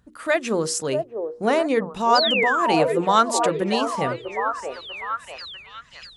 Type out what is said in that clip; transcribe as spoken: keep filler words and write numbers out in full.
Credulously, Lanyard pawed the body of the monster beneath him.